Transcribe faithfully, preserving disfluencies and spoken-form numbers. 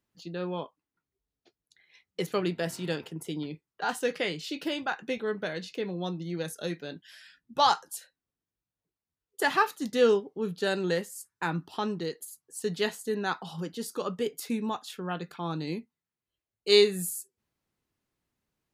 do you know what? It's probably best you don't continue. That's okay. She came back bigger and better. She came and won the U S Open. But to have to deal with journalists and pundits suggesting that, oh, it just got a bit too much for Raducanu is